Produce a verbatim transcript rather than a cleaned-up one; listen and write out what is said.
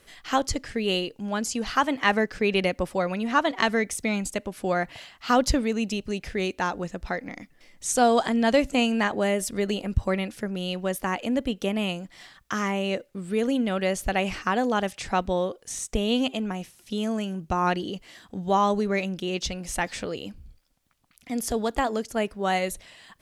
how to create once you haven't ever created it before, when you haven't ever experienced it before, how to really deeply create that with a partner. So another thing that was really important for me was that in the beginning, I really noticed that I had a lot of trouble staying in my feeling body while we were engaging sexually. And so what that looked like was